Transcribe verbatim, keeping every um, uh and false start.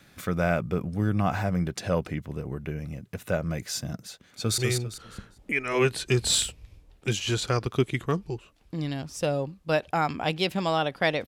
for that, but we're not having to tell people that we're doing it, if that makes sense. So, so, I mean, so, so, so. you know, it's it's it's just how the cookie crumbles. You know, so, but um, I give him a lot of credit